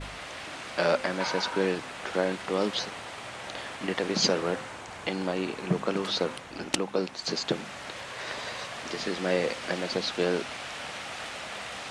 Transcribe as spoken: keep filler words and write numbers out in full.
uh, M S S Q L twelve database server in my local host local system. This is my M S S Q L